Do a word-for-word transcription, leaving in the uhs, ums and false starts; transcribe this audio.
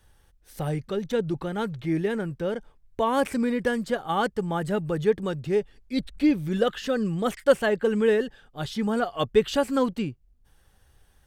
सायकलच्या दुकानात गेल्यानंतर पाच मिनिटांच्या आत माझ्या बजेटमध्ये इतकी विलक्षण मस्त सायकल मिळेल अशी मला अपेक्षाच नव्हती.